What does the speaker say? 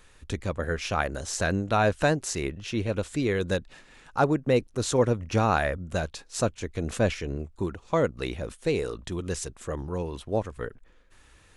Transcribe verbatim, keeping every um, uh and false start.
To cover her shyness, and I fancied she had a fear that I would make the sort of jibe that such a confession could hardly have failed to elicit from Rose Waterford.